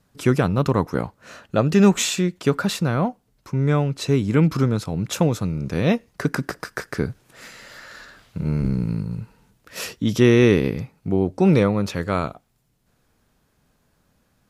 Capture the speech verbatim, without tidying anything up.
기억이 안 나더라고요. 람디는 혹시 기억하시나요? 분명 제 이름 부르면서 엄청 웃었는데 크크크크크크. 음... 이게 뭐 꾹 내용은 제가